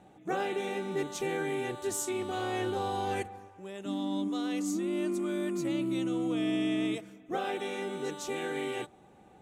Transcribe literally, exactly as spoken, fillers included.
Ride in the chariot to see my Lord. When all my sins were taken away, ride in the chariot.